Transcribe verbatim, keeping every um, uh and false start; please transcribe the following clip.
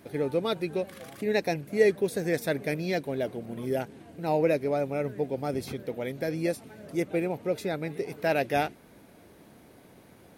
Cajero automático, tiene una cantidad de cosas de cercanía con la comunidad. Una obra que va a demorar un poco más de ciento cuarenta días y esperemos próximamente estar acá